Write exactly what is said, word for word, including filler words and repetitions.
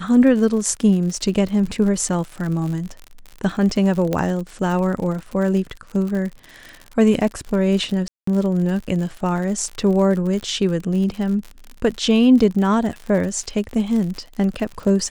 a hundred little schemes to get him to herself for a moment, the hunting of a wild flower or a four-leaved clover, or the exploration of some little nook in the forest toward which she would lead him. But Jane did not at first take the hint, and kept close